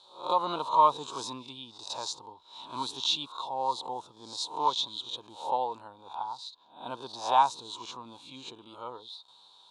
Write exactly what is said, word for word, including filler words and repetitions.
The government of Carthage was indeed detestable, and was the chief cause both of the misfortunes which had befallen her in the past, and of the disasters which were in the future to be hers.